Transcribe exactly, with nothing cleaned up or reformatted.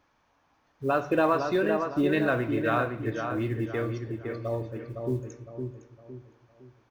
Las grabaciones tienen la habilidad de subir videos etiquetados a YouTube.